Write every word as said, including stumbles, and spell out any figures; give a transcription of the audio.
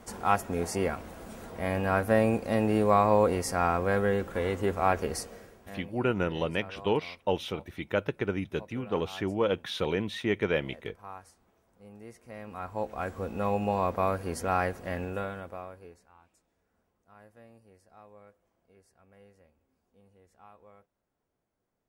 art museum. And I think Andy Warhol is a very creative artist. Figuren en l'annex dos el certificat acreditatiu de la seva excel·lència acadèmica. In this camp, I hope I could know more about his life and learn about his art. I think his artwork is amazing. In his artwork,